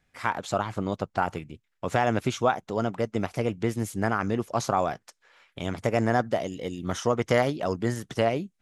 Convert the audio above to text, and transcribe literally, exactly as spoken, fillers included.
حق بصراحه في النقطه بتاعتك دي. هو فعلا مفيش وقت، وانا بجد محتاج البيزنس ان انا اعمله في اسرع وقت. يعني محتاج ان انا ابدا ال- المشروع بتاعي او البيزنس بتاعي